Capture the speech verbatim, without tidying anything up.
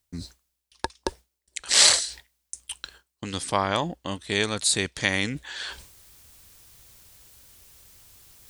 from the file. Okay, let's say pain.